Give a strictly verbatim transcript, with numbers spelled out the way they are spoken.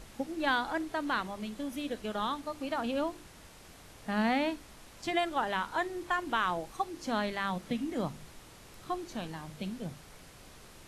Cũng nhờ ân tam bảo mà mình tư duy được điều đó, có quý đạo hữu. Đấy, cho nên gọi là ân tam bảo không trời nào tính được. Không trời nào tính được.